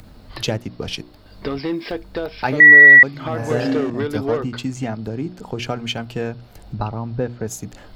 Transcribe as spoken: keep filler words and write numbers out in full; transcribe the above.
جدید باشید. اگر نظری انتقادی چیزی هم دارید خوشحال میشم که برام بفرستید.